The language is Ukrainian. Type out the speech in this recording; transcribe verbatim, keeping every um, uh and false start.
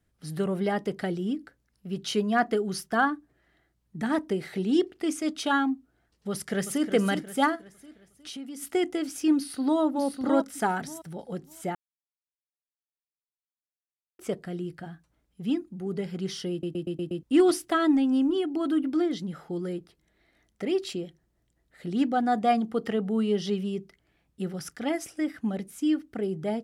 вздоровляти калік, відчиняти уста, дати хліб тисячам, воскресити мерця, чи вістити всім слово про царство Отця. Ця каліка, він буде грішить, і уста ненімі будуть ближніх хулить. Тричі хліба на день потребує живіт, і воскреслих мерців прийде